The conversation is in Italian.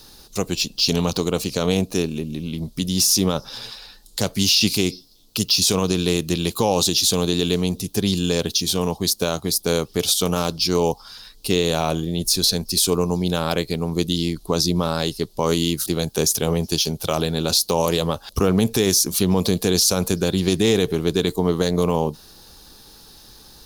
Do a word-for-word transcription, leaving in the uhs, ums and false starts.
proprio c- cinematograficamente limpidissima, capisci che, che ci sono delle, delle cose, ci sono degli elementi thriller, ci sono questa, questo personaggio che all'inizio senti solo nominare, che non vedi quasi mai, che poi diventa estremamente centrale nella storia, ma probabilmente è un film molto interessante da rivedere per vedere come vengono